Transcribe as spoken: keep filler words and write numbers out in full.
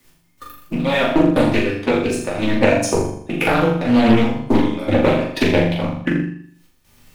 Neuer Operndirektor ist Daniel Herzog, Ricardo Arnoldo wurde neuer Ballettdirektor.